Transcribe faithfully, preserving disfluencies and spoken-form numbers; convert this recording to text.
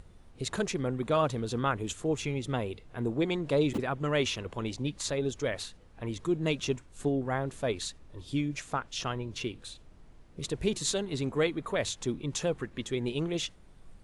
His countrymen regard him as a man whose fortune is made, and the women gaze with admiration upon his neat sailor's dress, and his good-natured, full, round face, and huge, fat, shining cheeks. Mister Peterson is in great request to interpret between the English